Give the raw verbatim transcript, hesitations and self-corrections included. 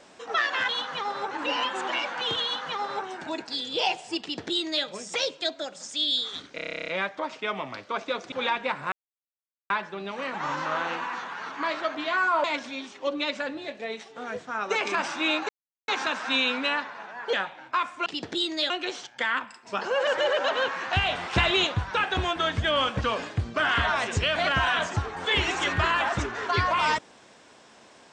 Mamalinho, fez crepinho, porque esse pepino eu Oi? sei que eu torci. É, torceu, mamãe. Torceu se olhado errado, não é, mamãe? Mas, ô, Bial, ô, minhas amigas... Ai, fala. Deixa assim, deixa assim, né? A Fran... Pepino escapa. Ei, Charlie, todo mundo junto. Bate, rebate, finge que bate.